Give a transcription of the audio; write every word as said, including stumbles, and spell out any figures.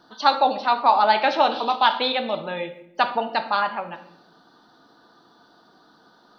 ชาวกงชาวเกาะอะไรก็ชวนเขามาปาร์ตี้กันหมดเลยจับปงจับปลาแถวนั้น